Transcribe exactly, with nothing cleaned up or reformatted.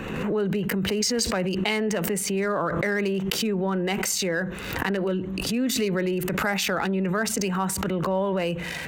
will be completed by the end of this year or early Q one next year, and it will hugely relieve the pressure on University Hospital Galway